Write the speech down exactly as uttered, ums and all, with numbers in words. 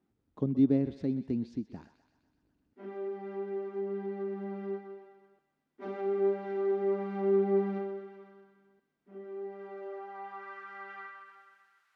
con diversa intensità.